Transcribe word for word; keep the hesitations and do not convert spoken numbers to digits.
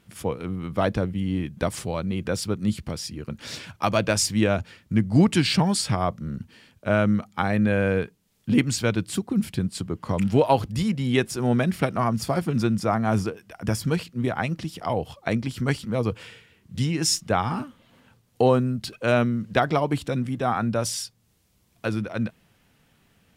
weiter wie davor. Nee, das wird nicht passieren. Aber dass wir eine gute Chance haben, ähm, eine lebenswerte Zukunft hinzubekommen, wo auch die, die jetzt im Moment vielleicht noch am Zweifeln sind, sagen, also das möchten wir eigentlich auch. Eigentlich möchten wir, also die ist da und ähm, da glaube ich dann wieder an das, also an,